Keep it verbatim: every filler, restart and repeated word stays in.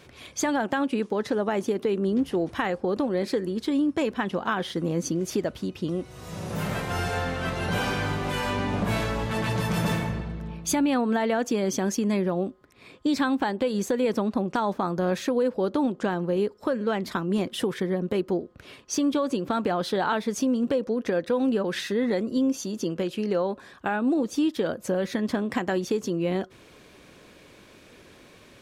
香港当局驳斥了外界对民主派活动人士黎智英被判处二十年刑期的批评。下面我们来了解详细内容。一场反对以色列总统到访的示威活动转为混乱场面，数十人被捕。新州警方表示，二十七名被捕者中有十人因袭警被拘留，而目击者则声称看到一些警员